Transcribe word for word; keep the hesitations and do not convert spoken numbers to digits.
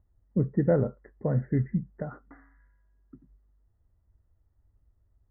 was developed by Fujita.